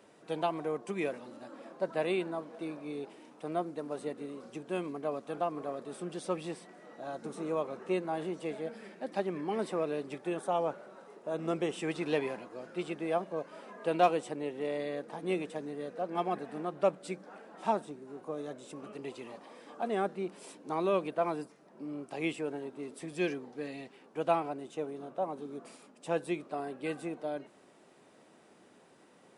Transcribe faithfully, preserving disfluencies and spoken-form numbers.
Tendamado two years. The Dari of the Tonam Dembasiati, Jugdum Mandava, Tendamava, the Sunji subjects to see Yoga, Tin Nashi, a Tajim Manchal, Jugdum Sawa, Numbe Shuji Levia, Tiji to Yanko, Tendaga Chanere, Tanyaki Chanere, Namata do not dub chick, housing, Yajim with the Nigeria. And the Nalogi Tahisho and the Suzuri, Rodan and the Chevina, Chazik, Gezik.